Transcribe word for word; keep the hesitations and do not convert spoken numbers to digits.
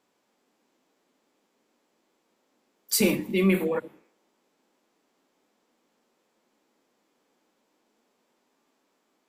Sì, dimmi pure.